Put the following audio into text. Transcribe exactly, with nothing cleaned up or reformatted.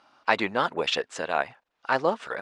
"I do not wish it," said I. "I love her.